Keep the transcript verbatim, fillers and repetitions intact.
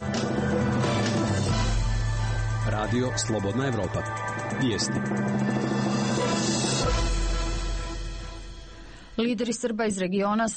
Radio Slobodna Evropa. Vijesti. Lideri Srba iz regiona